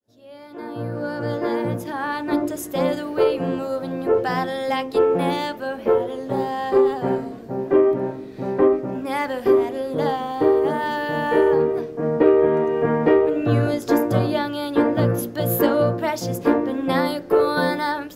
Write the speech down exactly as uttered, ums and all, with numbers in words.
Yeah, now you over there, it's hard not to stare the way you're moving your body like you never had a love, never had a love. When you was just a young and you looked but so precious, but now you're growing up,